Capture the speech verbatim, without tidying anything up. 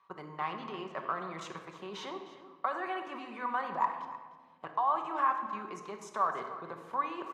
within ninety days of earning your certification, or they're going to give you your money back. And all you have to do is get started with a free